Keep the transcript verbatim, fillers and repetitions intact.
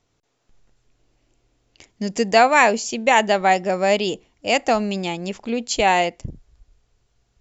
ну ты давай у себя давай говори это у меня не включает